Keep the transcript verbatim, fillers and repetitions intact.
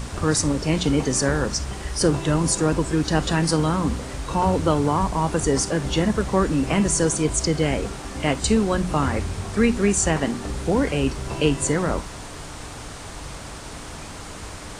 personal attention it deserves. So don't struggle through tough times alone. Call the law offices of Jennifer Courtney and Associates today at two one five, three three seven, four eight eight zero.